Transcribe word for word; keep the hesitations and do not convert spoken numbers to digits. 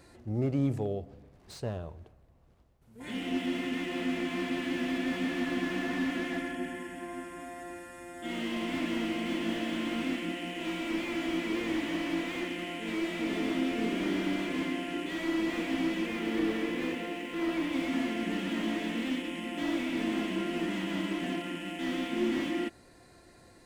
medieval sound.